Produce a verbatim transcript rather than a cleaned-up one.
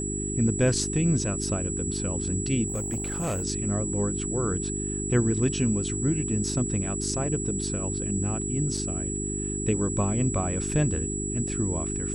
in the best things outside of themselves indeed, but because, in our Lord's words, their religion was rooted in something outside of themselves and not inside, they were by and by offended and threw off their